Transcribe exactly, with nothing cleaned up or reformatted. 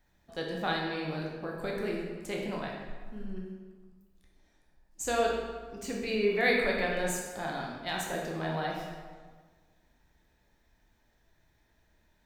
that defined me were quickly taken away. Mm. So to be very quick on this um, aspect of my life,